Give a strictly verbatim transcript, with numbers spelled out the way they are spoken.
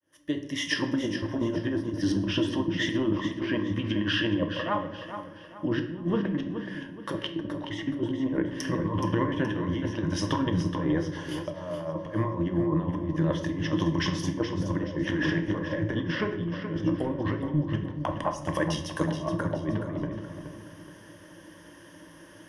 пять тысяч рублей червоной ответственности за большинство серьезных нарушений в виде лишения права уже выглядит как серьезные меры. Ну, тут, понимаете, если это сотрудник ЗТС поймал его на выезде навстречу, то в большинстве составляющих решения это лишение, он уже не может опасно водить какое-то время.